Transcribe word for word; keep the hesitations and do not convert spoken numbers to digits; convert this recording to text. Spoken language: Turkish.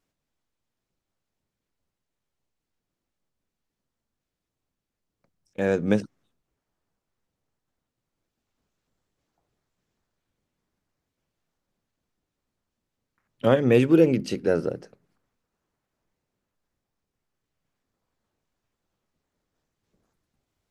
Evet, mes- Aynen, mecburen gidecekler zaten.